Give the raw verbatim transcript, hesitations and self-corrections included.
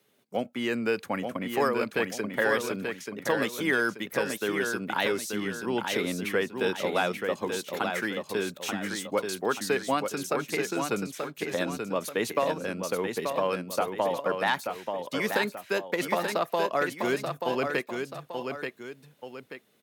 won't be in the twenty twenty-four Olympics in Paris, and it's only here because there was an I O C rule change, right, that allowed the host country to choose what sports it wants in some cases, and Japan loves baseball, and so baseball and softball are back. Do you think that baseball and softball are good Olympic, good Olympic, good Olympic